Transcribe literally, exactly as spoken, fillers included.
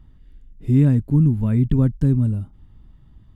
हे ऐकून वाईट वाटतंय मला.